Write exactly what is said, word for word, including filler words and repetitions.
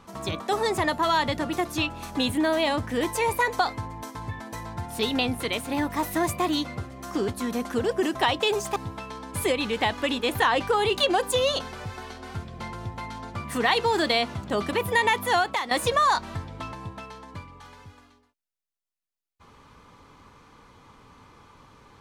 ジェット噴射のパワーで飛び立ち、水の上を空中散歩。水面スレスレを滑走したり、空中でくるくる回転したり、スリルたっぷりで最高に気持ちいい。フライボードで特別な夏を楽しもう。